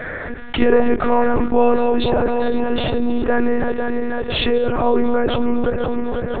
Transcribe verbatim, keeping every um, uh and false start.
گره کارم بالا بشه از شنیدن شعرهای مجنون.